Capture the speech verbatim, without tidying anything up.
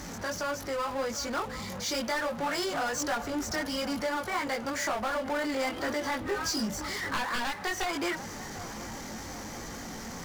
Sauce দেওয়া হয়েছিল সেটার ওপরেই স্টাফিংসটা দিয়ে দিতে হবে অ্যান্ড একদম সবার ওপরের লেয়ারটাতে থাকবে চিজ। আর আর একটা সাইডের